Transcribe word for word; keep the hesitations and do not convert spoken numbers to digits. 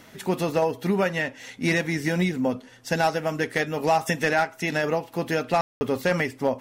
Toto zaostrúvanie i revizionizmot se nazývam deka jednoglasné interakcie na európsko to semejstvo